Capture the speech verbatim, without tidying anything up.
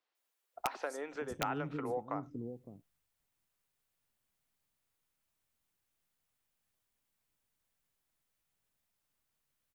احسن ينزل احسن يتعلم في ينزل الواقع. يتعلم في الواقع.